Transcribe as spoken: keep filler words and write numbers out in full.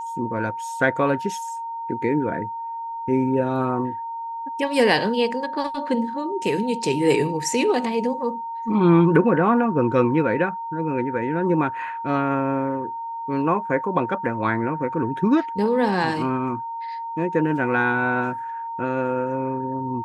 gọi là psychologist kiểu kiểu như vậy. Thì uh, Giống như là nó nghe nó có khuynh hướng kiểu như trị liệu một xíu ở đây đúng không? ừm, đúng rồi đó, nó gần gần như vậy đó, nó gần gần như vậy đó, nhưng mà ờ, nó phải có bằng cấp đàng hoàng, nó phải có đủ thứ hết. Đúng Ờ, rồi. Thế cho nên rằng là ờ,